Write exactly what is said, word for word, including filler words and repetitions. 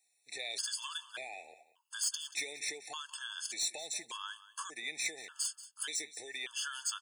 Podcast now. The Steve Jones Show podcast is sponsored by Purdy Insurance. Visit Purdy Insurance on